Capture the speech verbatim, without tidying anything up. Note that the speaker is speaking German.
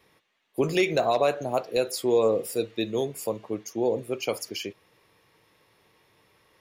Grundlegende Arbeiten hat er zur Verbindung von Kultur- und Wirtschaftsgeschichte.